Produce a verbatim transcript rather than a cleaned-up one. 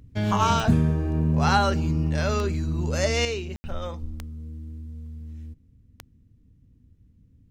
hot while you know you way home.